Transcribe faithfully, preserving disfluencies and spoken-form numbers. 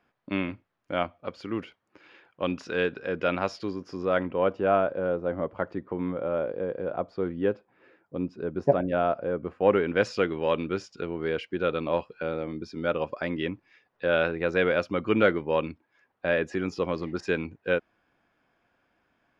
Mhm. Ja, absolut. Und, äh, äh, dann hast du sozusagen dort ja, äh, sage ich mal, Praktikum, äh, äh, äh, absolviert und, äh, bist Ja. dann ja, äh, bevor du Investor geworden bist, äh, wo wir ja später dann auch, äh, 'n bisschen mehr drauf eingehen, äh, ja selber erst mal Gründer geworden. Äh, erzähl uns doch mal so 'n bisschen, äh